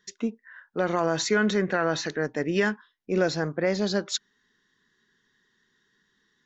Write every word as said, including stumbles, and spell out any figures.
les relacions entre la Secretaria i les empreses adscrites.